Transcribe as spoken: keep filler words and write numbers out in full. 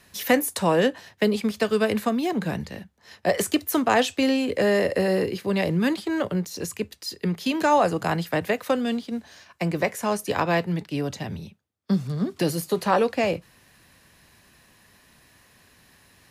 Ich fände es toll, wenn ich mich darüber informieren könnte. Es gibt zum Beispiel, äh, ich wohne ja in München und es gibt im Chiemgau, also gar nicht weit weg von München, ein Gewächshaus, die arbeiten mit Geothermie. Mhm. Das ist total okay.